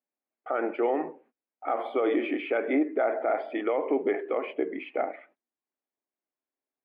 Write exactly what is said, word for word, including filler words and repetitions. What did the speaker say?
پنجم، افزایش شدید در تحصیلات و بهداشت بیشتر.